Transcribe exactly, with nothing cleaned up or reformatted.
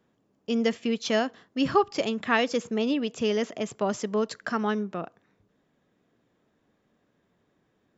In the future, we hope to encourage as many retailers as possible to come on board